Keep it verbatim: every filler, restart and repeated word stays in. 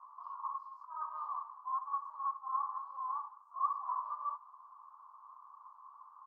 कोशिश कर रहे हैं और सबसे बड़ी बात तो ये है सोच कर ये